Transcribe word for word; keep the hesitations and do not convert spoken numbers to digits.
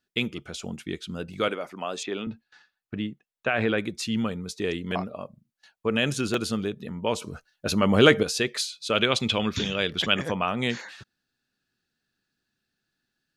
enkeltpersonsvirksomheder. De gør det i hvert fald meget sjældent, fordi der er heller ikke et team at investere i, men og, på den anden side, så er det sådan lidt, jamen, vores, altså man må heller ikke være seks, så er det også en tommelfingerregel, hvis man er for mange, ikke?